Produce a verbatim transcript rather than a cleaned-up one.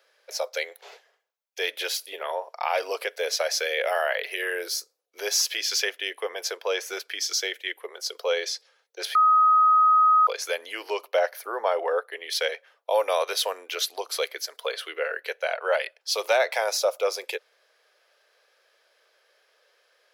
something, they just, you know, I look at this, I say, all right, here's this piece of safety equipment's in place, this piece of safety equipment's in place, this piece in place. Then you look back through my work and you say, oh no, this one just looks like it's in place, we better get that right. So that kind of stuff doesn't get